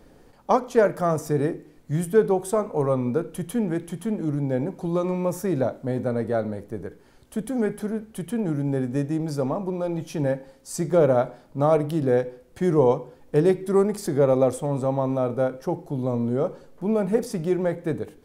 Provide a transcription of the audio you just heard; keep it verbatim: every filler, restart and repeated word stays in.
Akciğer kanseri yüzde doksan oranında tütün ve tütün ürünlerinin kullanılmasıyla meydana gelmektedir. Tütün ve tütün ürünleri dediğimiz zaman bunların içine sigara, nargile, piro, elektronik sigaralar son zamanlarda çok kullanılıyor. Bunların hepsi girmektedir.